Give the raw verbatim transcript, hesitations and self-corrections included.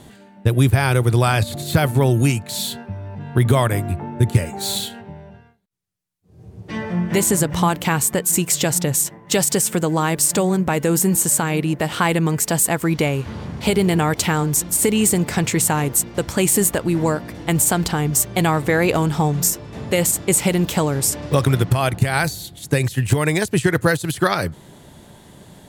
that we've had over the last several weeks regarding the case. This is a podcast that seeks justice. Justice for the lives stolen by those in society that hide amongst us every day. Hidden in our towns, cities, and countrysides, the places that we work, and sometimes in our very own homes. This is Hidden Killers. Welcome to the podcast. Thanks for joining us. Be sure to press subscribe.